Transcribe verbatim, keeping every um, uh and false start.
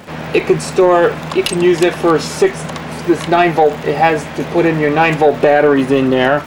it can store, you can use it for six, this nine volt, it has to put in your nine volt batteries in there.